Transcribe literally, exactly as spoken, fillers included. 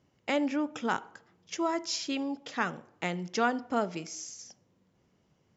Andrew Clarke Chua Chim Kang and John Purvis